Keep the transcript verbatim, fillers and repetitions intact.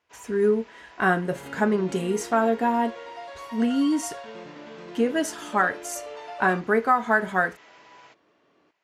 through um, the coming days, Father God. Please give us hearts, um, break our hard hearts